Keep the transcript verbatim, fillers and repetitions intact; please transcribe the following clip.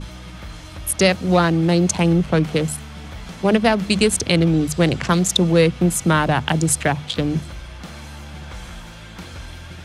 Step one, maintain focus. One of our biggest enemies when it comes to working smarter are distractions.